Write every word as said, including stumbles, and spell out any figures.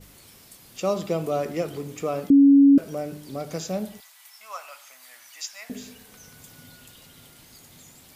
Charles Gamba, Yap Boon Chuan, Markasan. You are not familiar with these names?